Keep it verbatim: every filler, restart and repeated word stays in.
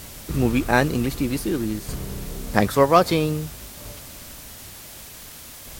movie and English T V series. Thanks for watching.